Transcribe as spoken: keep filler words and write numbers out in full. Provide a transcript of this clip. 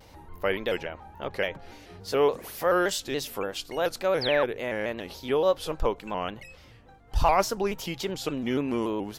Fighting Dojo. Okay. So, first is first. Let's go ahead and heal up some Pokemon. Possibly teach him some new moves.